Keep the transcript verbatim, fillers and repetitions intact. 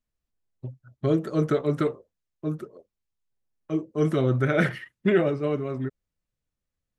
قلت قلت قلت قلت قلت قلت ما بديهاش وازود وزني.